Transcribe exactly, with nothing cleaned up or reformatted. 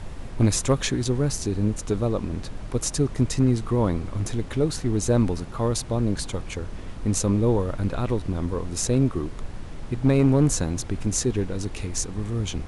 When a structure is arrested in its development but still continues growing until it closely resembles a corresponding structure in some lower and adult member of the same group, it may in one sense be considered as a case of reversion.